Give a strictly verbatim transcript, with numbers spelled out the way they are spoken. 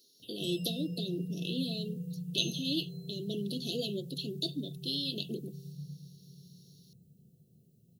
là cháu cần phải cảm thấy mình có thể làm một cái thành tích, một cái đạt được một